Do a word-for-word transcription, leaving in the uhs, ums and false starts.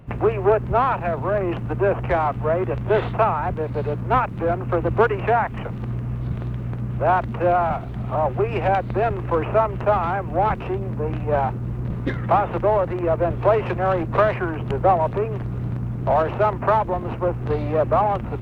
We would not have raised the discount rate at this time if it had not been for the British action. That uh, uh, we had been for some time watching the uh, possibility of inflationary pressures developing or some problems with the uh, balance of